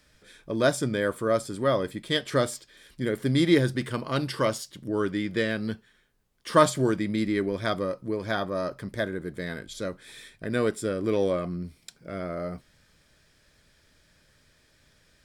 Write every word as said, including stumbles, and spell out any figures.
a lesson there for us as well. If you can't trust, you know, if the media has become untrustworthy, then trustworthy media will have a will have a competitive advantage. So I know it's a little um, uh,